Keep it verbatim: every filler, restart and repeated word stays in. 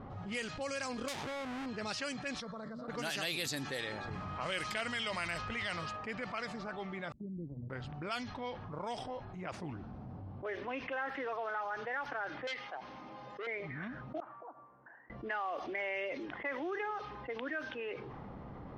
y el polo era un rojo demasiado intenso para casar con no, esa. No hay que se entere. Sí. A ver, Carmen Lomana, explícanos, ¿qué te parece esa combinación de colores? Blanco, rojo y azul. Pues muy clásico, como la bandera francesa. Sí. Uh-huh. No, me, seguro, seguro que